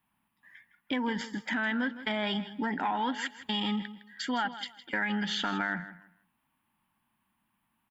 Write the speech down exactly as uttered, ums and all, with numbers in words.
It was the time of day when all of Spain slept during the summer.